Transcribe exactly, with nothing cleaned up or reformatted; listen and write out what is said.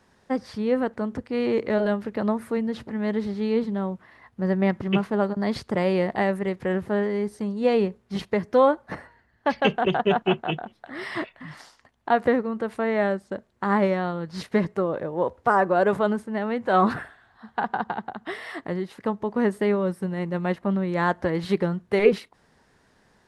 Ativa, tanto que eu lembro que eu não fui nos primeiros dias, não. Mas a minha prima foi logo na estreia. Aí eu virei pra ela e falei assim: e aí, despertou? A pergunta foi essa. Ai, ela despertou. Eu, opa, agora eu vou no cinema então. A gente fica um pouco receoso, né? Ainda mais quando o hiato é gigantesco.